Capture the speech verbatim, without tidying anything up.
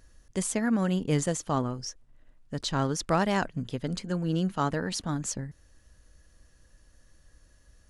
The ceremony is as follows. The child is brought out and given to the weaning father or sponsor.